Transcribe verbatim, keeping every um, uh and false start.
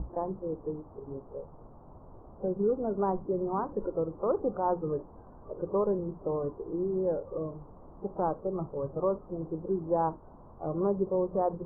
заканчивая позитивной связью. То есть нужно знать те нюансы, которые стоит указывать, а которые не стоит. И э, писать, кто находится, родственники, друзья. Э, многие получают